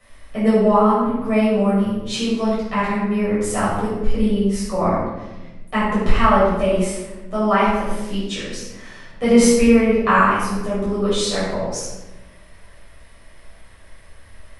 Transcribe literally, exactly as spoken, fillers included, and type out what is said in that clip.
In the wan, grey morning she looked at her mirrored self with pitying scorn, at the pallid face, the lifeless features, the dispirited eyes with their bluish circles.